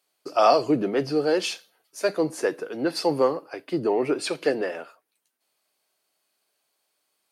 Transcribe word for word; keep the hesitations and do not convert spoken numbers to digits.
A rue de Metzeresche, cinquante-sept, neuf cent vingt à Kédange-sur-Canner